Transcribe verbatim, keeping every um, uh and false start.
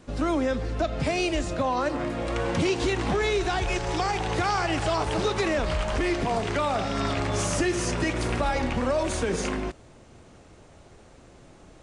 Through him, the pain is gone. He can breathe. I, it, my God, it's awesome. Look at him. People of God, cystic fibrosis.